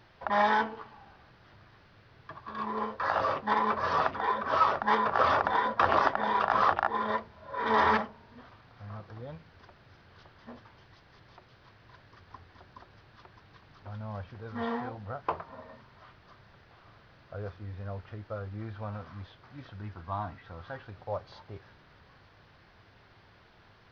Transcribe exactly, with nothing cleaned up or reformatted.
Again. I know I should have a steel brush. I just use an old cheapo used one that used, used to be for varnish, so it's actually quite stiff.